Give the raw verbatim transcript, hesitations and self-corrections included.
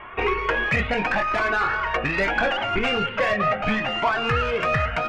किशन खटाना लेखक भीमसेन दीवानी।